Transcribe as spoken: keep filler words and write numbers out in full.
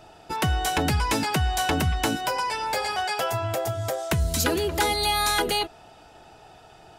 झुमका